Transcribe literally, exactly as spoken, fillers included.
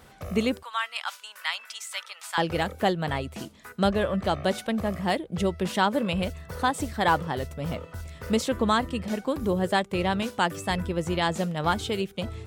दिलीप कुमार ने अपनी बानवे सालगिरह कल मनाई थी, मगर उनका बचपन का घर जो पेशावर में है खासी खराब हालत में है। मिस्टर कुमार के घर को दो हज़ार तेरह में पाकिस्तान के वजीर आजम नवाज शरीफ ने